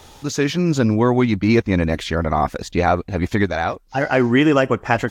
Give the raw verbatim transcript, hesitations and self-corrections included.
decisions, and where will you be at the end of next year in an office? Do you have, have you figured that out? I, I really like what Patrick